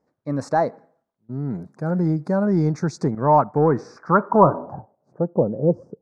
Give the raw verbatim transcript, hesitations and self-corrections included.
in the state. Mm, gonna be gonna be interesting, right, boys? Strickland, Strickland, S